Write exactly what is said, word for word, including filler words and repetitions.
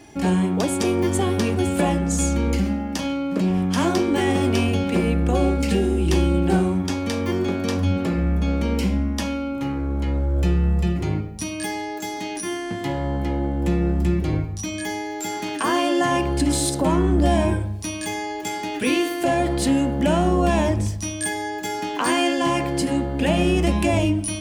Time wasting time with friends. How many people do you know? I like to squander, prefer to blow it. I like to play the game.